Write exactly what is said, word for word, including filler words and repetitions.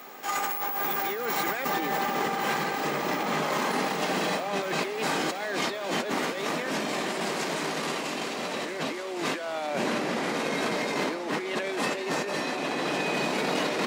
Units are empty. All the gates and fire sale been vacant. Here's the old, uh, the old B and O station.